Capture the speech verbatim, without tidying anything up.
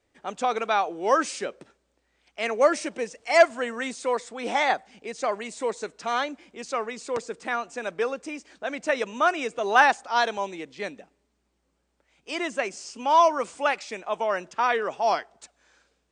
I'm talking about worship. And worship is every resource we have. It's our resource of time. It's our resource of talents and abilities. Let me tell you, money is the last item on the agenda. It is a small reflection of our entire heart.